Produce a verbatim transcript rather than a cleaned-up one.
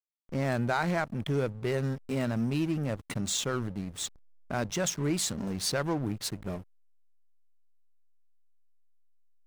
And I happen to have been in a meeting of conservatives uh, just recently, several weeks ago.